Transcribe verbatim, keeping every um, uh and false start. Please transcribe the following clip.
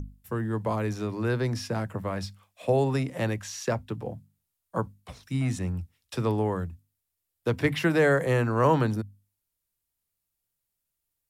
for your bodies as a living sacrifice, holy and acceptable, or pleasing to the Lord. The picture there in Romans,